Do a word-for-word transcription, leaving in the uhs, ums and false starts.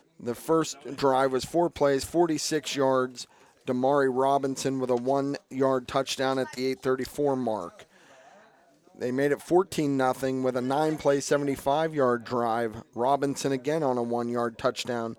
The first drive was four plays, forty-six yards. Damari Robinson with a one-yard touchdown at the eight thirty-four mark. They made it fourteen nothing with a nine-play, seventy-five-yard drive. Robinson again on a one-yard touchdown